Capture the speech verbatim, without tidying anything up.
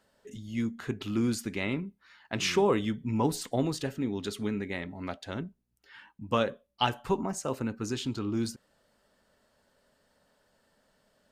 you could lose the game. And sure, you most almost definitely will just win the game on that turn. But I've put myself in a position to lose